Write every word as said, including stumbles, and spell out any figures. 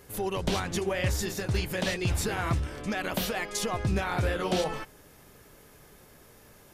Photo blind your ass isn't leaving anytime. Matter of fact, jump not at all.